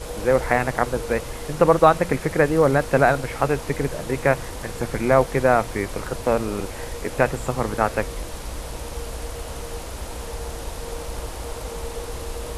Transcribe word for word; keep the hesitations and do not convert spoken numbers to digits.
ازاي والحياه هناك عامله ازاي. انت برضو عندك الفكره دي ولا انت لا مش حاطط فكره امريكا نسافر لها وكده في في الخطه ال- بتاعه السفر بتاعتك؟